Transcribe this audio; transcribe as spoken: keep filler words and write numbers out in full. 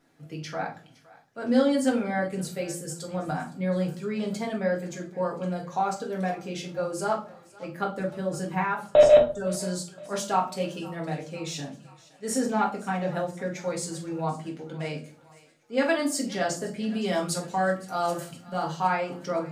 with the truck. But millions of Americans face this dilemma. Nearly three in ten Americans report when the cost of their medication goes up, they cut their pills in half, doses, or stop taking their medication. This is not the kind of healthcare choices we want people to make. The evidence suggests that P B Ms are part of the high drug